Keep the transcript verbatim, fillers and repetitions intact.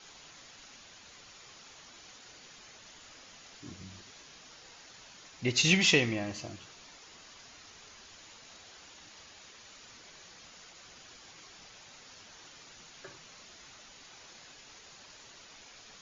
Geçici bir şey mi yani sence?